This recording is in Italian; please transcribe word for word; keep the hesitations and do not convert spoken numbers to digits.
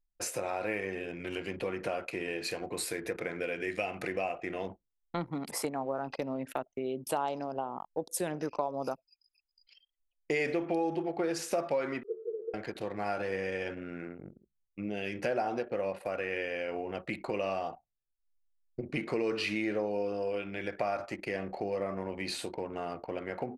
Strare nell'eventualità che siamo costretti a prendere dei van privati, no? Mh-mh. Sì, no, guarda anche noi infatti zaino è la opzione più comoda. E dopo dopo questa poi mi piacerebbe anche tornare, mhmm, in in Thailandia, però a fare una piccola un piccolo giro nelle parti che ancora non ho visto con con la mia com